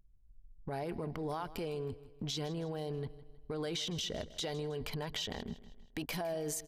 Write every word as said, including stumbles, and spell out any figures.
right? We're blocking genuine relationship, genuine connection, because